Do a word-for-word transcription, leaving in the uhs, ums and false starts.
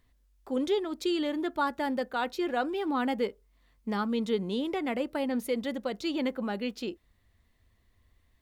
குன்றின் உச்சியிலிருந்து பார்த்த அந்தக் காட்சி ரம்யமானது! நாம் இன்று நீண்ட நடைப்பயணம் சென்றது பற்றி எனக்கு மகிழ்ச்சி.